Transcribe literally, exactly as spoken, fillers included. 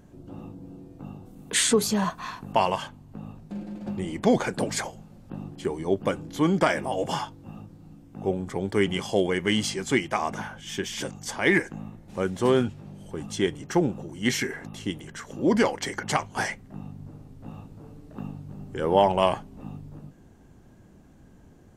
属下罢了，你不肯动手，就由本尊代劳吧。宫中对你后位威胁最大的是沈才人，本尊会借你重骨一事，替你除掉这个障碍。别忘了。